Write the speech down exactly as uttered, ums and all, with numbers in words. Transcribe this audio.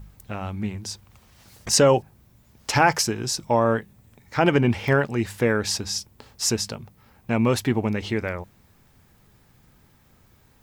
uh, means. So taxes are kind of an inherently fair sy- system. Now, most people, when they hear that,